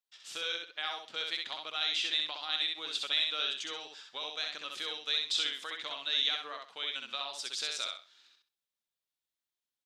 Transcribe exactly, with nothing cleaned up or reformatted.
Third, Our Perfect Combination. In behind it was Fernando's Jewel. Well back in the field then to Freak on Knee, Under Up Queen and Val Successor.